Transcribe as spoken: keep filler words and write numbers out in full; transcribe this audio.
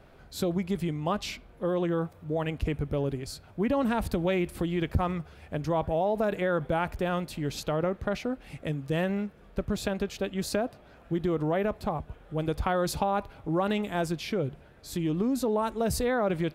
So we give you much earlier warning capabilities. We don't have to wait for you to come and drop all that air back down to your start-out pressure and then the percentage that you set. We do it right up top when the tire is hot, running as it should. So you lose a lot less air out of your